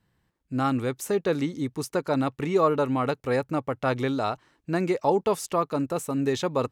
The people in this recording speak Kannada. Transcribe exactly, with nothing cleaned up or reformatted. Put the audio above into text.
ನಾನ್ ವೆಬ್ಸೈಟಲ್ಲಿ ಈ ಪುಸ್ತಕನ ಪ್ರೀ ಆರ್ಡರ್ ಮಾಡಕ್ ಪ್ರಯತ್ನ ಪಟ್ಟಾಗ್ಲೆಲ್ಲಾ ನಂಗೆ ಔಟ್ ಆಫ್ ಸ್ಟಾಕ್ ಅಂತ ಸಂದೇಶ ಬರ್ತ್.